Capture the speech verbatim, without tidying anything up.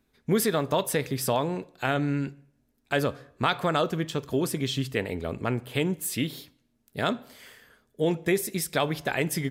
muss ich dann tatsächlich sagen, ähm, also Marko Arnautovic hat große Geschichte in England. Man kennt sich, ja. Und das ist, glaube ich, der einzige